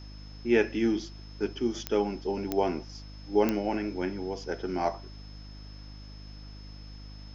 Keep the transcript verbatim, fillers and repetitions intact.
He had used the two stones only once, one morning when he was at the market.